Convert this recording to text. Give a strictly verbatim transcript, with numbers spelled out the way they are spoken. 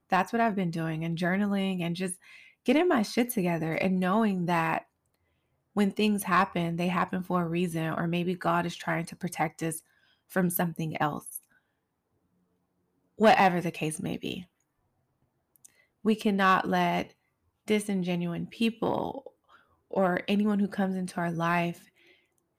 That's what I've been doing and journaling and just getting my shit together and knowing that when things happen, they happen for a reason, or maybe God is trying to protect us from something else. Whatever the case may be. We cannot let disingenuous people or anyone who comes into our life